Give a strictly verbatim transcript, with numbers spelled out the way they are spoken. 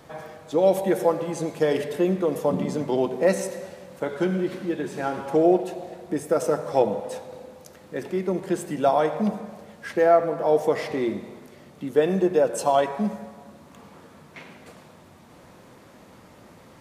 So oft ihr von diesem Kelch trinkt und von diesem Brot esst, verkündigt ihr des Herrn Tod, bis dass er kommt. Es geht um Christi Leiden, Sterben und Auferstehen, die Wende der Zeiten,